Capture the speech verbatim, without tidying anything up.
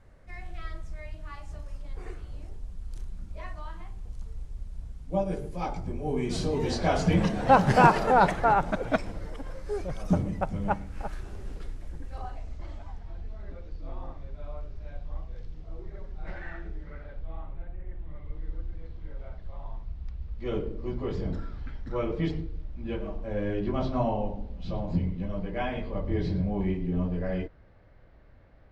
What the fuck? The movie is so disgusting. Go ahead. Good, good question. Well, first, you know, uh, you must know something. You know, the guy who appears in the movie, you know, the guy